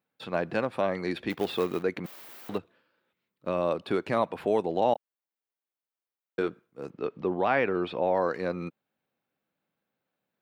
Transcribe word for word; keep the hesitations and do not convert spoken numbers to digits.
and identifying these people so that they can hold uh, to account before the law. The, the, the rioters are in